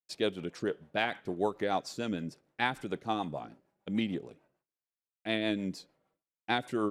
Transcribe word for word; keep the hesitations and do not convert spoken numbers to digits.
scheduled a trip back to work out Simmons after the combine, immediately. And after